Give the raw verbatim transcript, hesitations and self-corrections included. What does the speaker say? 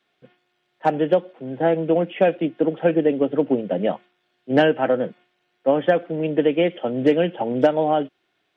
잠재적 군사행동을 취할 수 있도록 설계된 것으로 보인다며 이날 발언은 러시아 국민들에게 전쟁을 정당화하기